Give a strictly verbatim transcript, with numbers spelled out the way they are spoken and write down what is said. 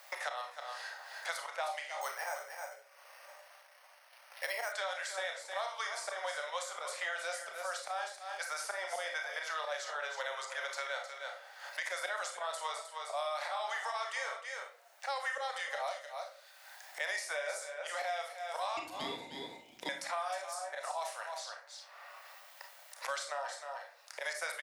come, because without me you wouldn't have it. And you have to understand, probably the same way that most of us hear this the first time is the same way that the Israelites heard it when it was given to them. Because their response was, uh, how have we robbed you? How have we robbed you, God? And he says, you have robbed me in tithes and offerings. Verse nine. And he says,